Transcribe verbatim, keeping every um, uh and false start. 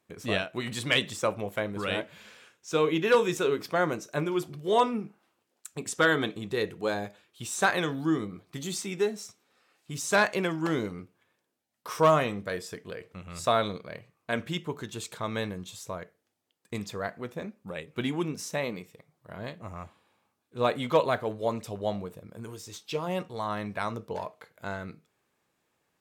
It's like, yeah. well, you just made yourself more famous, right? right? So he did all these little experiments, and there was one experiment he did where he sat in a room. Did you see this? He sat in a room crying, basically, mm-hmm. silently, and people could just come in and just like interact with him, right? But he wouldn't say anything, right? Uh-huh. Like you got like a one-to-one with him, and there was this giant line down the block, um,